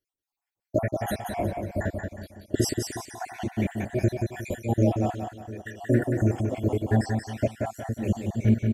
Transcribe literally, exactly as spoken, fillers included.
This is